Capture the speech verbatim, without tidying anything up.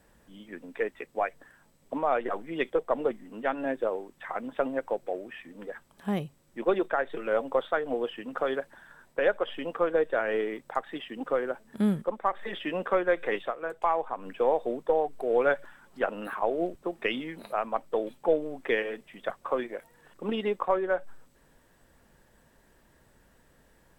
議員嘅席位。咁啊，由於亦都咁嘅原因咧，就產生一個補選嘅。係。如果要介紹兩個西澳嘅選區咧，第一個選區咧就係柏斯選區啦。嗯。咁柏斯選區咧，其實咧包含咗好多個咧人口都幾啊密度高嘅住宅區嘅。咁呢啲區咧。